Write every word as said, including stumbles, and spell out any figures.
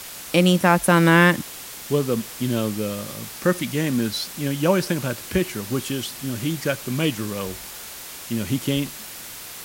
Any thoughts on that? Well, the you know the perfect game is you know you always think about the pitcher, which is you know he's got the major role. You know he can't